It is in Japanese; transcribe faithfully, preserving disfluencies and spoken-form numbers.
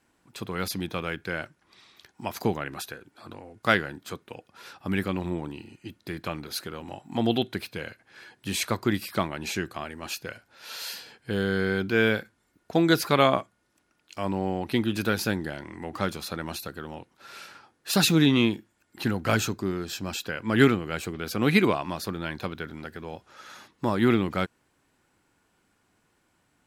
ちょっとお休みいただいて、まあ、不幸がありまして、あの海外にちょっとアメリカの方に行っていたんですけども、まあ、戻ってきて自主隔離期間がにしゅうかんありまして、えー、で今月からあの緊急事態宣言も解除されましたけども、久しぶりに昨日外食しまして、まあ、夜の外食です。お昼はまあそれなりに食べてるんだけど、まあ、夜の外